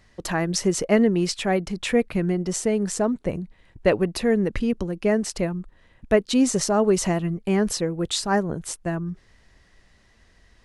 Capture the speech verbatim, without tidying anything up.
Times his enemies tried to trick him into saying something that would turn the people against him, but Jesus always had an answer which silenced them.